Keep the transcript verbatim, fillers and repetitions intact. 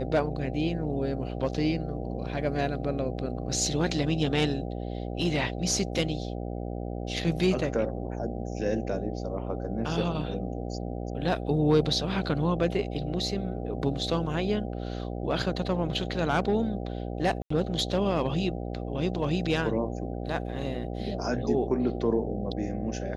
بقى مجهدين ومحبطين وحاجة ما يعلم بقى الا ربنا. بس الواد لامين يامال، ايه ده؟ ميسي التاني، يخرب بيتك. اكتر حد زعلت عليه بصراحة، كان نفسي ياخد اه بالون دور. لا وبصراحة كان هو بادئ الموسم بمستوى معين، واخر تلات اربع ماتشات كده لعبهم، لا الواد مستوى رهيب رهيب رهيب يعني. خرافي، لا آه بيعدي هو بكل الطرق وما بيهموش اي